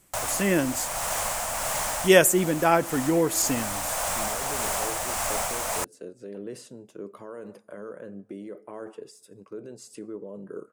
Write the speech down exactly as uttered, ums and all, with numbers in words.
sins. Yes, even died for your sins. They listen to current R and B artists, including Stevie Wonder.